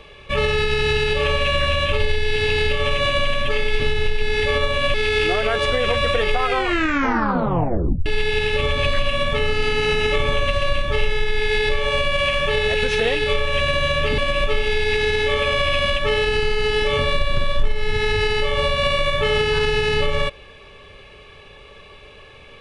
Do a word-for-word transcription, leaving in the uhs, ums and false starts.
neunundneunzig Punkte für den Fahrer. Jetzt stehen.